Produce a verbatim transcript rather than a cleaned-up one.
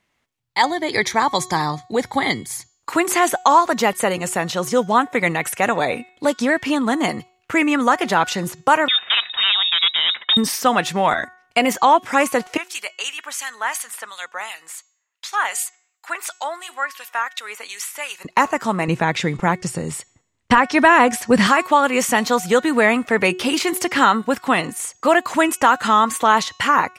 Elevate your travel style with Quince. Quince has all the jet-setting essentials you'll want for your next getaway, like European linen, premium luggage options, butter, and so much more. And is all priced at fifty to eighty percent less than similar brands. Plus, Quince only works with factories that use safe and ethical manufacturing practices. Pack your bags with high-quality essentials you'll be wearing for vacations to come with Quince. Go to quince.com slash pack